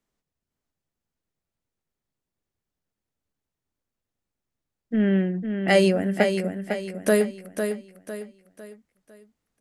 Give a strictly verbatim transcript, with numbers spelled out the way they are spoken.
امم ايوه انا فاكره. طيب طيب.